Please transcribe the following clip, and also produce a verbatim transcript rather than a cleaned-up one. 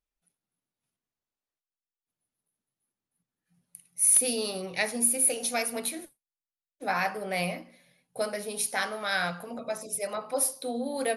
Sim, a gente se sente mais motivado, né? Quando a gente tá numa, como que eu posso dizer, uma postura